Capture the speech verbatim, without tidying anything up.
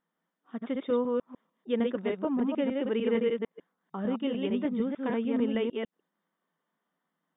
அச்சச்சோ, எனக்கு வெப்பம் அதிகரித்து வருகிறது. அருகில் எந்த ஜூஸ் கடையும் இல்லை.